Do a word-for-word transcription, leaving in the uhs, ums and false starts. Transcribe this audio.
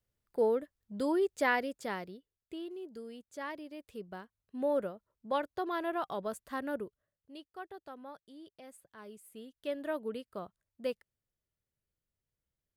Code ଦୁଇ ଚାରି ଚାରି ତିନି ଦୁଇ ଚାରି ରେ ଥିବା ମୋର ବର୍ତ୍ତମାନର ଅବସ୍ଥାନରୁ ନିକଟତମ ଇଏସ୍ଆଇସି କେନ୍ଦ୍ରଗୁଡ଼ିକ ଦେଖ ।